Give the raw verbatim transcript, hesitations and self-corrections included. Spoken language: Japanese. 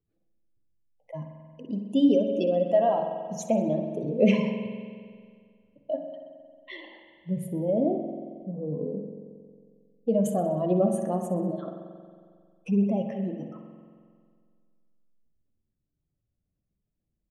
か、行っていいよって言われたら、行きたいなっていう。ですね。うん。ヒロさんはありますか？そんな、行ってみたい国とか。